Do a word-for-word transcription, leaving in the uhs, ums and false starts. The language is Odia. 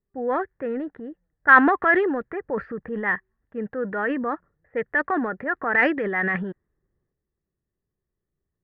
ପୁଅ ତେଣିକି କାମ କରି ମୋତେ ପୋଷୁଥିଲା, କିନ୍ତୁ ଦଇବ ସେତକ ମଧ୍ୟ କରାଇ ଦେଲା ନାହିଁ।